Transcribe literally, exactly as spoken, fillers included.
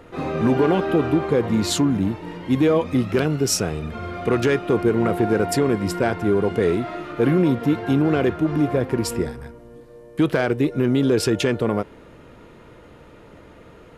L'ugonotto duca di Sully ideò il Grand Sejm, progetto per una federazione di stati europei riuniti in una repubblica cristiana. Più tardi, nel milleseicentonovantatré,